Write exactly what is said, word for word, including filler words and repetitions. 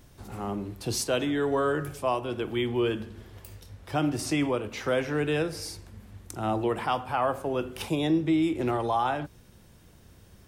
um, to study your word, Father, that we would come to see what a treasure it is. Uh, Lord, how powerful it can be in our lives.